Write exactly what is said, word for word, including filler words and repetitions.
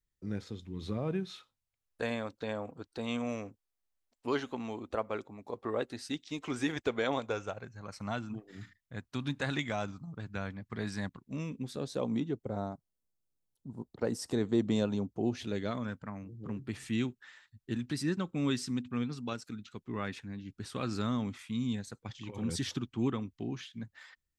nessas duas áreas? Tenho, tenho. Eu tenho. Hoje, como eu trabalho como copywriter em si, que inclusive também é uma das áreas relacionadas, né? Uhum. É tudo interligado, na verdade, né? Por exemplo, um, um social media para para escrever bem ali um post legal, né, para um, para um Uhum. perfil, ele precisa ter um conhecimento pelo menos básico ali de copyright, né, de persuasão, enfim, essa parte de como se Correto. estrutura um post, né.